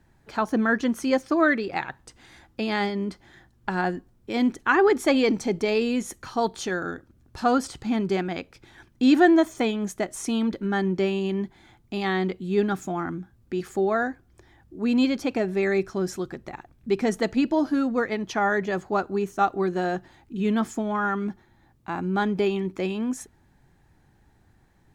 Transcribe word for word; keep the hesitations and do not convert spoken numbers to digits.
Health Emergency Authority Act. And uh, in, I would say in today's culture, post-pandemic, even the things that seemed mundane and uniform before, we need to take a very close look at that. Because the people who were in charge of what we thought were the uniform, uh, mundane things,